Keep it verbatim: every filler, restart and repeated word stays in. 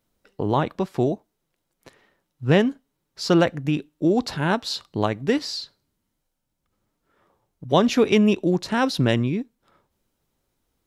like before. Then select the All tabs like this. Once you're in the All tabs menu,